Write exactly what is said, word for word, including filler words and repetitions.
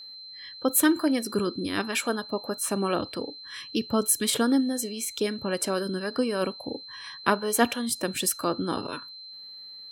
Pod sam koniec grudnia weszła na pokład samolotu i pod zmyślonym nazwiskiem poleciała do Nowego Jorku, aby zacząć tam wszystko od nowa.